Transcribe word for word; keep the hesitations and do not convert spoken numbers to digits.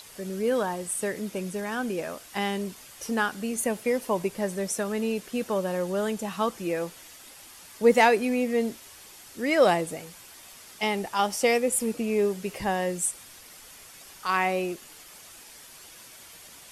and realize certain things around you, and to not be so fearful because there's so many people that are willing to help you without you even realizing. And I'll share this with you because I